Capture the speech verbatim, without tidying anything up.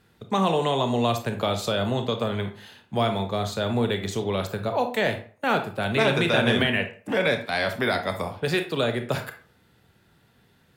Mä haluan olla mun lasten kanssa ja mun tota, niin, vaimon kanssa ja muidenkin sukulaisten kanssa. Okei, näytetään niille, näytetään mitä niin. ne menettää. Menettää, jos minä katson. Ja sit tuleekin takaa.